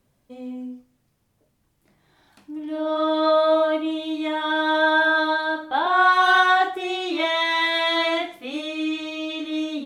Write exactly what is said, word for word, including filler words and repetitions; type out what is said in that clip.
Gloria Patri et Filii